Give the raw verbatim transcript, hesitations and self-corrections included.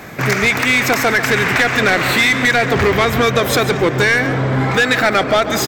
Τη νίκη ήσασταν εξαιρετικοί από την αρχή, πήρα το προβάδισμα, δεν το αφήσατε ποτέ, δεν είχαν απάντηση.